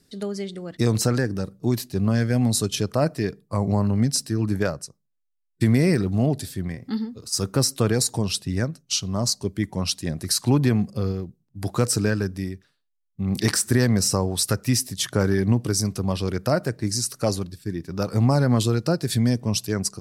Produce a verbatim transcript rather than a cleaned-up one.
douăzeci de ori. Eu înțeleg, dar uite-te, noi avem în societate un anumit stil de viață. Femeile, multe femei, uh-huh. să căsătoresc conștient și nasc copii conștient. Excludem uh, bucățele alea de um, extreme sau statistici care nu prezintă majoritatea, că există cazuri diferite. Dar în marea majoritate, femeie conștient